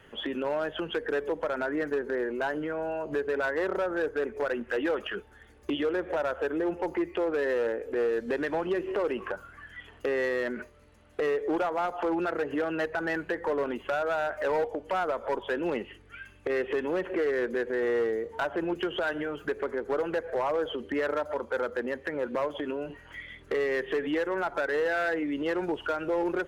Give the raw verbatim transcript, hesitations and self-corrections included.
Si no es un secreto para nadie, desde el año, desde la guerra, desde el cuarenta y ocho. Y yo le, para hacerle un poquito de, de, de memoria histórica, eh, eh, Urabá fue una región netamente colonizada, eh, ocupada por zenúes. Eh, zenúes que desde hace muchos años, después que fueron despojados de su tierra por terratenientes en el Bajo Sinú, eh, se dieron la tarea y vinieron buscando un refugio